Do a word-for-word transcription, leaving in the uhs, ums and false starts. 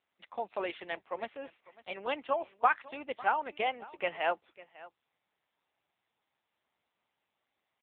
consolation and promises, and went off back to the town again to get help.